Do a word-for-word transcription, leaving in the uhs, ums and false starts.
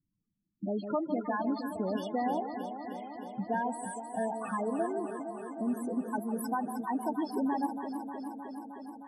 Weil ich konnte mir gar nicht vorstellen, dass äh, Heilen, und, also das war einfach nicht immer noch